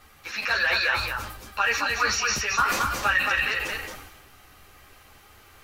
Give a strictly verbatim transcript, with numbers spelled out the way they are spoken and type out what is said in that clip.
Significa la I A. Parece un buen sistema para entender